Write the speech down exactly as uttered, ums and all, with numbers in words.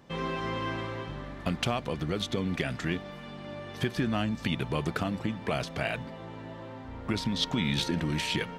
On top of the redstone gantry, fifty-nine feet above the concrete blast pad, Grissom squeezed into his ship.